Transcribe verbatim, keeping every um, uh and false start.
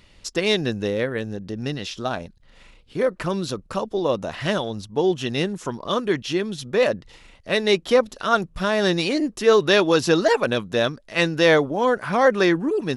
Standing there in the diminished light, here comes a couple of the hounds bulging in from under Jim's bed, and they kept on piling in till there was eleven of them, and there warn't hardly room in